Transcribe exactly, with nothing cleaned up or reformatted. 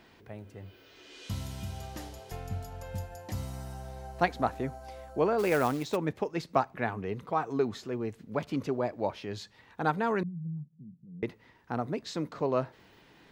painting. Thanks, Matthew. Well, earlier on you saw me put this background in quite loosely with wet into wet washers, and I've now removed and I've mixed some colour